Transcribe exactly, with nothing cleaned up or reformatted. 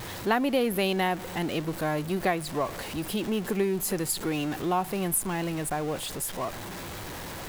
Lamide, Zainab and Ebuka, you guys rock. You keep me glued to the screen, laughing and smiling as I watch the spot.